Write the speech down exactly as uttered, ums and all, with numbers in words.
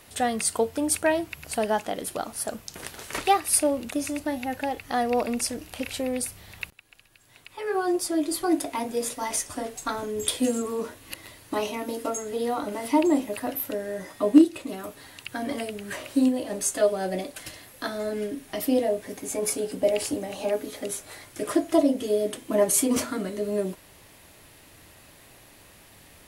drying sculpting spray, so I got that as well. So yeah, so this is my haircut. I will insert pictures. Hey everyone, so I just wanted to add this last clip um, to my hair makeover video. Um, I've had my haircut for a week now, um, and I really, I'm still loving it. Um, I figured I would put this in so you could better see my hair, because the clip that I did when I was sitting on my living room